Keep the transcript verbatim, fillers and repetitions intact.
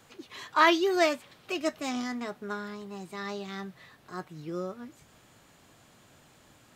Are you as big a fan of mine as I am of yours?